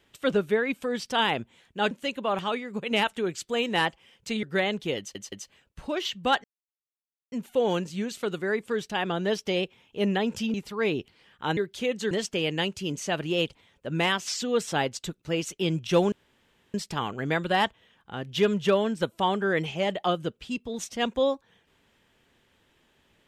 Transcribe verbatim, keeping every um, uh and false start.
for the very first time. Now think about how you're going to have to explain that to your grandkids. It's, it's push button phones used for the very first time on this day in nineteen eighty-three. On your kids or this day in nineteen seventy-eight, the mass suicides took place in Jonestown. Remember that? Uh, Jim Jones, the founder and head of the People's Temple,